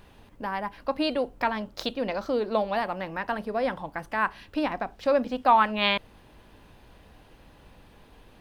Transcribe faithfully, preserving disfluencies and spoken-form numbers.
ได้ได้ก็พี่ดูกำลังคิดอยู่เนี่ยก็คือลงไว้หลายตำแหน่งมากกำลังคิดว่าอย่างของกัสกาพี่อยากแบบช่วยเป็นพิธีกรไง